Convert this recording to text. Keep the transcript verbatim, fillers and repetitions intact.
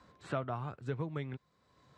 Sau đó Dương Phúc Minh